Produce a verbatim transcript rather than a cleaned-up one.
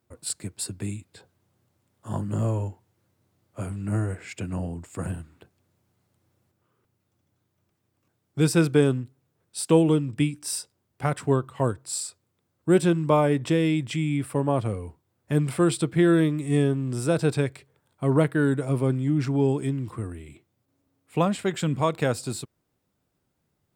Heart skips a beat. Oh no, I've nourished an old friend. This has been Stolen Beats, Patchwork Hearts, written by J G Formato, and first appearing in Zetetic, A Record of Unusual Inquiry. Flash Fiction Podcast is